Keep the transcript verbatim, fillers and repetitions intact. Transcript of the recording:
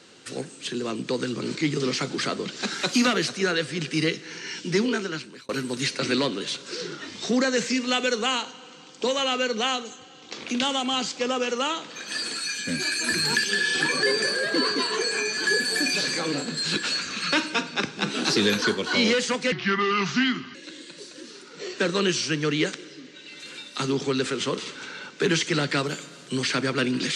Se levantó del banquillo de los acusados. Iba vestida de filtiré de una de las mejores modistas de Londres. Jura decir la verdad, toda la verdad y nada más que la verdad. Sí. Silencio, por favor. ¿Y eso qué quiere decir? Perdone, su señoría, adujo el defensor, pero es que la cabra no sabe hablar inglés.